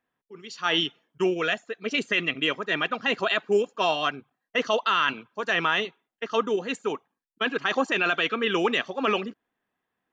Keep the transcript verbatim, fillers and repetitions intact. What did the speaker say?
คุณวิชัยดูและไม่ใช่เซ็นอย่างเดียวเข้าใจไหมต้องให้เขา approve ก่อนให้เขาอ่านเข้าใจไหมให้เขาดูให้สุดงั้นสุดท้ายเขาเซ็นอะไรไปก็ไม่รู้เนี่ยเขาก็มาลงที่